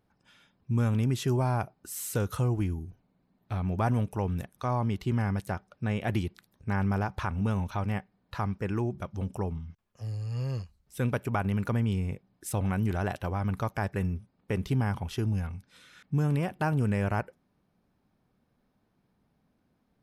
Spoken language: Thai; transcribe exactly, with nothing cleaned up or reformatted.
เมืองนี้มีชื่อว่า Circleville หมู่บ้านวงกลมเนี่ยก็มีที่มามาจากในอดีตนานมาละผังเมืองของเขาเนี่ยทำเป็นรูปแบบวงกลมซึ่งปัจจุบันนี้มันก็ไม่มีทรงนั้นอยู่แล้วแหละแต่ว่ามันก็กลายเป็นเป็นที่มาของชื่อเมืองเมืองนี้ตั้งอยู่ในรัฐ